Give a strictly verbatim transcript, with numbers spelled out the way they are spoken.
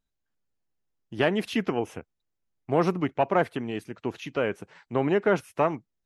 Я не вчитывался. Может быть, поправьте меня, если кто вчитается. Но мне кажется, там